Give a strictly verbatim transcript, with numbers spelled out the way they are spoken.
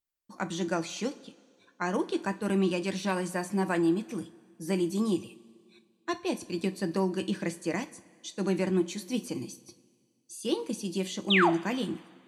обжигал щеки, а руки, которыми я держалась за основание метлы, заледенели. Опять придется долго их растирать, чтобы вернуть чувствительность. Сенька, сидевший у меня на коленях,